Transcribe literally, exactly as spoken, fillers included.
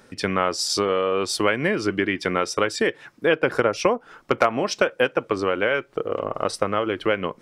Заберите нас с войны, заберите нас с России. Это хорошо, потому что это позволяет останавливать войну.